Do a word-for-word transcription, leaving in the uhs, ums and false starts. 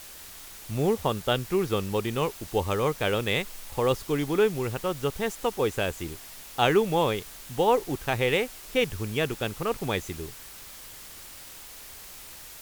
মোৰ সন্তানটোৰ জন্মদিনৰ উপহাৰৰ কাৰণে খৰচ কৰিবলৈ মোৰ হাতত যথেষ্ট পইচা আছিল আৰু মই বৰ উৎসাহেৰে সেই ধুনীয়া দোকানখনত সোমাইছিলোঁ।